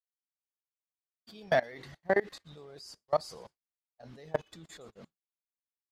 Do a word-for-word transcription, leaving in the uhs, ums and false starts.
He married Harriet Louise Russell, and they had two children.